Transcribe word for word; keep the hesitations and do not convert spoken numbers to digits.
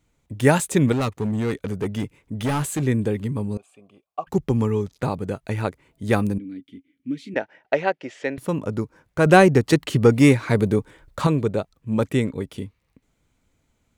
ꯒ꯭ꯌꯥꯁ ꯊꯤꯟꯕ ꯂꯥꯛꯄ ꯃꯤꯑꯣꯏ ꯑꯗꯨꯗꯒꯤ ꯒ꯭ꯌꯥꯁ ꯁꯤꯂꯤꯟꯗꯔꯒꯤ ꯃꯃꯜꯁꯤꯡꯒꯤ ꯑꯀꯨꯞꯄ ꯃꯔꯣꯜ ꯇꯥꯕꯗ ꯑꯩꯍꯥꯛ ꯌꯥꯝꯅ ꯅꯨꯡꯉꯥꯏꯈꯤ ꯫ ꯃꯁꯤꯅ ꯑꯩꯍꯥꯛꯀꯤ ꯁꯦꯟꯐꯝ ꯑꯗꯨ ꯀꯗꯥꯏꯗ ꯆꯠꯈꯤꯕꯒꯦ ꯍꯥꯏꯕꯗꯨ ꯈꯪꯕꯗ ꯃꯇꯦꯡ ꯑꯣꯏꯈꯤ ꯫